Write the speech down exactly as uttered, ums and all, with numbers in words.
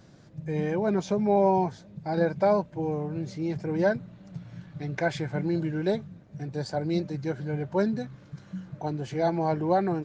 Eh, bueno, somos alertados por un siniestro vial en calle Fermín Virulé, entre Sarmiento y Teófilo Lepuente. Cuando llegamos al lugar nos